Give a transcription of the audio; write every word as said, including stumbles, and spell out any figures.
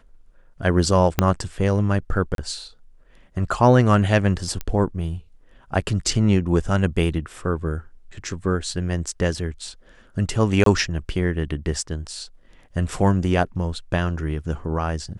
I resolved not to fail in my purpose, and calling on heaven to support me, I continued with unabated fervor to traverse immense deserts until the ocean appeared at a distance and formed the utmost boundary of the horizon.